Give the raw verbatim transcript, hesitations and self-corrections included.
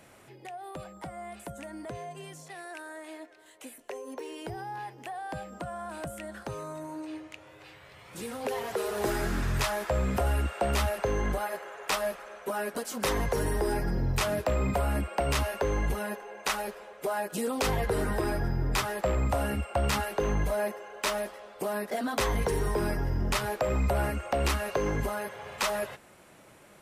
No explanation, 'cause baby you're the boss at home. You don't gotta go to work, work, work, work, work, work, work, but you gotta put in work, work, work, work, work, work, work. You don't gotta go to work, work, work, work, work, work, work. Let my body do the work, work, work, work, work, work.